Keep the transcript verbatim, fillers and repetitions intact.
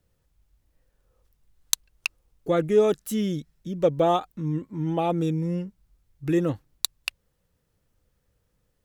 Kuageoti ibaba mamenu bleno.